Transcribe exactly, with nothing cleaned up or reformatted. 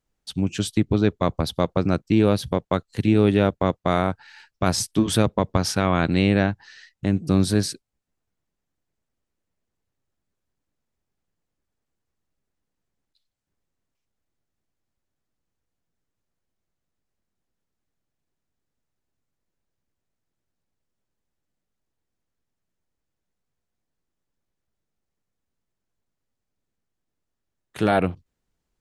muchos tipos de papas, papas nativas, papa criolla, papa pastusa, papa sabanera. Entonces, claro.